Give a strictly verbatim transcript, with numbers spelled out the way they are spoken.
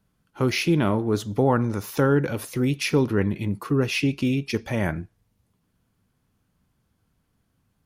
Hoshino was born the third of three children in Kurashiki, Japan.